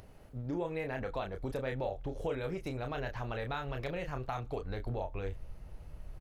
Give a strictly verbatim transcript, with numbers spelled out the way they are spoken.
ด้วงเนี่ยนะเดี๋ยวก่อนเดี๋ยวกูจะไปบอกทุกคนแล้วที่จริงแล้วมันทำอะไรบ้างมันก็ไม่ได้ทำตามกฎเลยกูบอกเลย